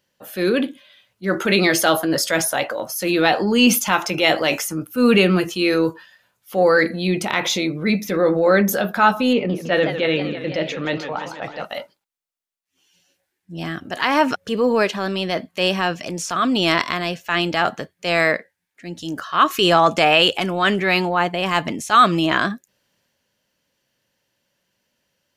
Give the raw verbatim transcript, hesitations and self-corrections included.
food, you're putting yourself in the stress cycle. So you at least have to get like some food in with you for you to actually reap the rewards of coffee instead, instead of getting of, yeah, the yeah, detrimental yeah, aspect of it. Yeah, but I have people who are telling me that they have insomnia, and I find out that they're drinking coffee all day and wondering why they have insomnia.